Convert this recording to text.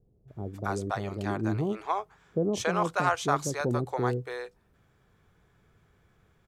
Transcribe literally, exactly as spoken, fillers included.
از بیان کردن اینها شناخت هر شخصیت و کمک به